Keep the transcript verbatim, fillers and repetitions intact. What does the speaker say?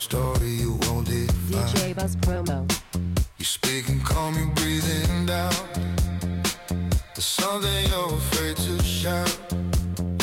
Story you won't define. D J Buzz Promo. You speak and call me breathing down. There's something you're afraid to shout.